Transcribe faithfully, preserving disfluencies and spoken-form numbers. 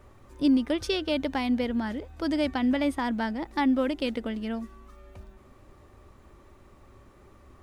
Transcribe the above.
இந்நிகழ்ச்சியை கேட்டு பயன்பெறுமாறு புதுகை பண்பலை சார்பாக அன்போடு கேட்டுக்கொள்கிறோம்.